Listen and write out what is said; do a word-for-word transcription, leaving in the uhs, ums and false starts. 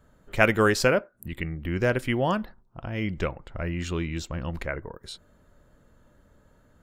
Category setup, you can do that if you want. I don't. I usually use my own categories.